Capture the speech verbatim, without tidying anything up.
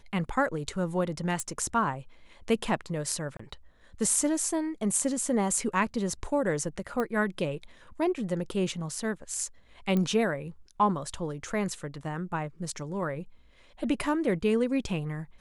and partly to avoid a domestic spy, they kept no servant. The citizen and citizeness who acted as porters at the courtyard gate rendered them occasional service, and Jerry, almost wholly transferred to them by Mister Lorry, had become their daily retainer